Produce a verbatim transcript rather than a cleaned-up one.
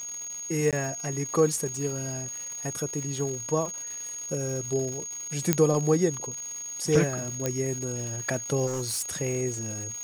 et euh, à l'école, c'est-à-dire euh, être intelligent ou pas, euh, bon, j'étais dans la moyenne, quoi. C'est euh, D'accord. moyenne euh, quatorze, treize. euh,